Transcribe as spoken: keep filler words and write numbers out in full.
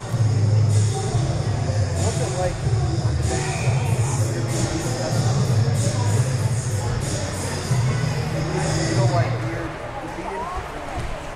What's it like on the bench? You feel like you're defeated?